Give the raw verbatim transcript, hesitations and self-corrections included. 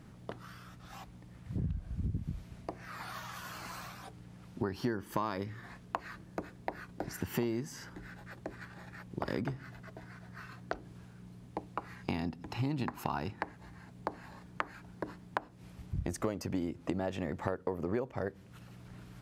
where here phi is the phase leg, and tangent phi is going to be the imaginary part over the real part,